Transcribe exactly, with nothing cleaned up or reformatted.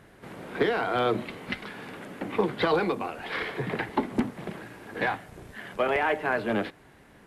Yeah, uh, well, tell him about it. Yeah. Well, the I T A R's been a